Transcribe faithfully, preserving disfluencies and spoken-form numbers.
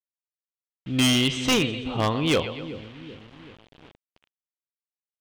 女性朋友。